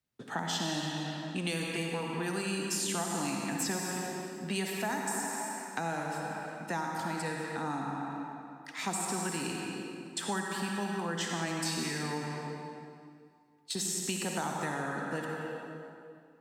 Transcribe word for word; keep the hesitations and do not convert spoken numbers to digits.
depression. You know, they were really struggling. And so the effects of that kind of um, hostility toward people who are trying to just speak about their lived